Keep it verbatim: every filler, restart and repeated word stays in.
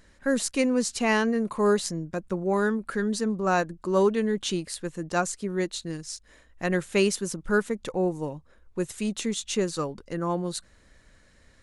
Her skin was tanned and coarsened, but the warm, crimson blood glowed in her cheeks with a dusky richness, and her face was a perfect oval, with features chiseled in almost